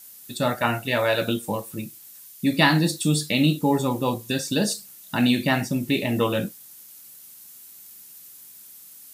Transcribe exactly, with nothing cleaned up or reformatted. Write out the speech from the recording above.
which are currently available for free. You can just choose any course out of this list and you can simply enroll in.